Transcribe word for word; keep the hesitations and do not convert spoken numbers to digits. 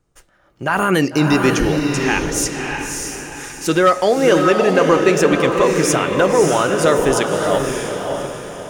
not on an individual task. So there are only a limited number of things that we can focus on. Number one is our physical health.